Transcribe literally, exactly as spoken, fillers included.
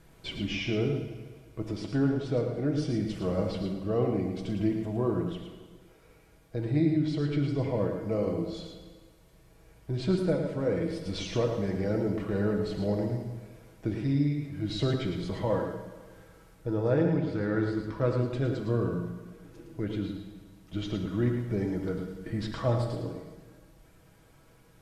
We should, but the Spirit himself intercedes for us with groanings too deep for words. And he who searches the heart knows. And it's just that phrase that struck me again in prayer this morning, that he who searches the heart. And the language there is the present tense verb, which is just a Greek thing that he's constantly.